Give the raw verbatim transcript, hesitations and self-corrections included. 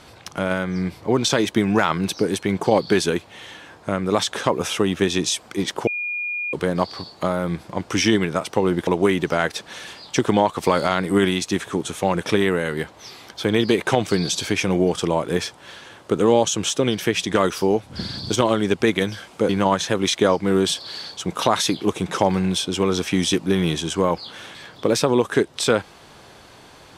Um, I wouldn't say it's been rammed, but it's been quite busy. Um, the last couple of three visits, it's quite a little bit, and um, I'm presuming that's probably because of weed about. Took a marker float out and it really is difficult to find a clear area. So you need a bit of confidence to fish on a water like this. But there are some stunning fish to go for. There's not only the big one, but the nice heavily scaled mirrors, some classic looking commons, as well as a few zip linears as well. But let's have a look at uh,